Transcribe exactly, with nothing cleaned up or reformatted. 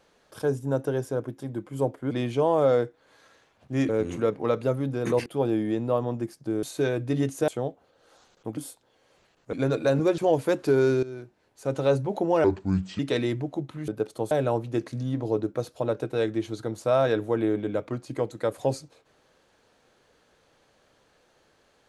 très inintéressés à la politique de plus en plus. Les gens, heu, les heu, tu Mmh. l'as on l'a bien vu dès leur tour, il y a eu énormément d'ex de ce déliés de session. En plus, la la nouvelle génération, en fait, heu, s'intéresse beaucoup moins à la politique, elle est beaucoup plus d'abstention. Elle a envie d'être libre, de pas se prendre la tête avec des choses comme ça et elle voit les les la politique, en tout cas France